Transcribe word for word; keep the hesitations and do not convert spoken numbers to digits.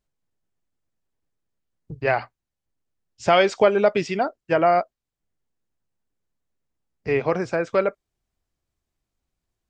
Ya. ¿Sabes cuál es la piscina? Ya la, eh, Jorge, ¿sabes cuál es la?